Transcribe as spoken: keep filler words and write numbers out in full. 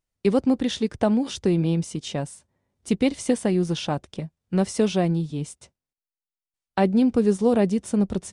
И вот мы пришли к тому, что имеем сейчас. Теперь все союзы шатки, но все же они есть. Одним повезло родиться на процветающем